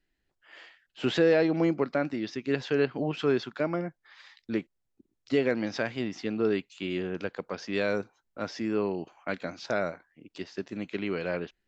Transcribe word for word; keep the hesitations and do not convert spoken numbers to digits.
Sucede algo muy importante y usted quiere hacer uso de su cámara, le llega el mensaje diciendo de que la capacidad ha sido alcanzada y que usted tiene que liberar